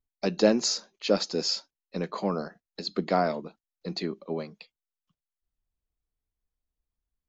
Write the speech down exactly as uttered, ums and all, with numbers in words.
A dense justice in a corner is beguiled into a wink.